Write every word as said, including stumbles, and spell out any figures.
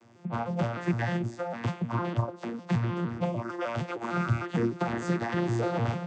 I want to dance, I want you to move right away. Dance, dance.